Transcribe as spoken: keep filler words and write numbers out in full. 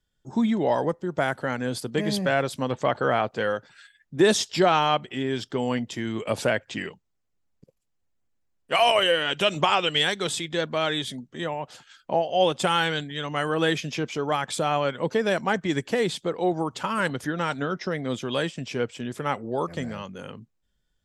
who you are, what your background is, the biggest, mm. baddest motherfucker out there. This job is going to affect you. Oh, yeah, it doesn't bother me. I go see dead bodies and, you know, all, all the time. And, you know, my relationships are rock solid. Okay, that might be the case. But over time, if you're not nurturing those relationships and if you're not working yeah, on them,